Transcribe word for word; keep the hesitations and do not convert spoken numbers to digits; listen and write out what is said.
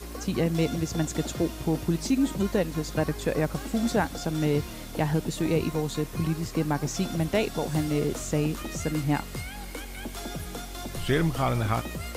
partier imellem, hvis man skal tro på Politikens uddannelsesredaktør Jakob Fuglsang, som øh, jeg havde besøg af i vores politiske magasin Mandat, hvor han øh, sagde sådan her. Socialdemokraterne har